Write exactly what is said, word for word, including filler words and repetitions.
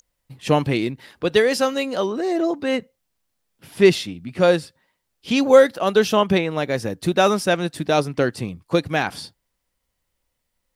Sean Payton, but there is something a little bit fishy because he worked under Sean Payton, like I said, two thousand seven to two thousand thirteen. Quick maths.